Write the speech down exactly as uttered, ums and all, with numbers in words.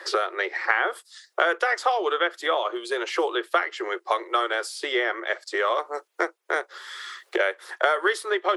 certainly have. Uh, Dax Harwood of F T R, who was in a short-lived faction with Punk known as C M F T R. Okay. Uh, recently posted